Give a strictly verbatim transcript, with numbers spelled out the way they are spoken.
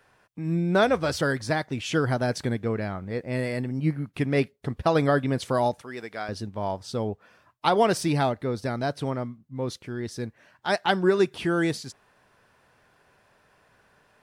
none of us are exactly sure how that's going to go down. It, and, and you can make compelling arguments for all three of the guys involved. So I want to see how it goes down. That's one I'm most curious in. I, I'm really curious to